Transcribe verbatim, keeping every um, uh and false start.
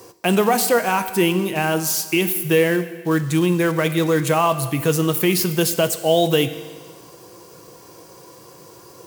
And the rest are acting as if they were doing their regular jobs, because in the face of this, that's all they